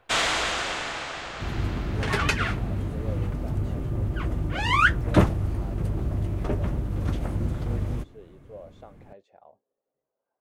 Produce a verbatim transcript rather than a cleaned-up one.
是一座上开桥，